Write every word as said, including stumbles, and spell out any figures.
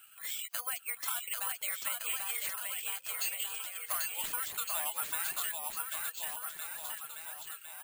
what you're talking about there, but it is All right, well, first of all, imagine, imagine, imagine, imagine,